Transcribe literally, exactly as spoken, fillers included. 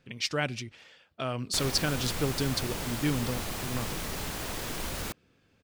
marketing strategy. Um, so it's kind of just built into what we do and don't do nothing.